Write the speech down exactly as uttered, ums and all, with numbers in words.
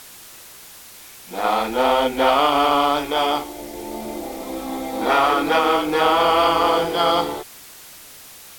Na na na na. Na na na na.